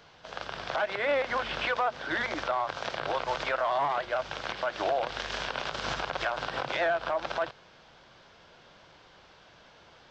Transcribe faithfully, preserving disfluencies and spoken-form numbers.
Стареющего сына он, умирая, поет. Я светом под...